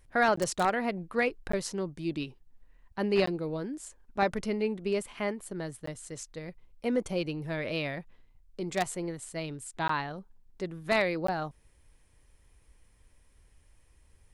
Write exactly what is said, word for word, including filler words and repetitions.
Her eldest daughter had great personal beauty, and the younger ones, by pretending to be as handsome as their sister, imitating her air, in dressing in the same style, did very well.